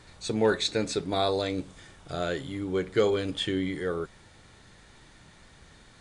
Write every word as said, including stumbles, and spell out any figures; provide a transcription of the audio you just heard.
some more extensive modeling, uh, you would go into your